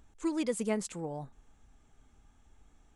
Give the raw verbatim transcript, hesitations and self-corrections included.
Fruit Lead is against rule.